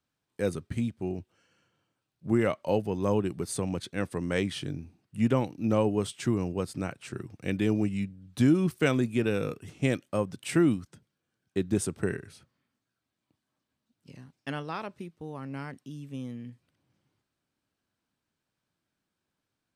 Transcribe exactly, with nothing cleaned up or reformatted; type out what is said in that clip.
as a people, we are overloaded with so much information. You don't know what's true and what's not true. And then when you do finally get a hint of the truth, it disappears. Yeah. And a lot of people are not even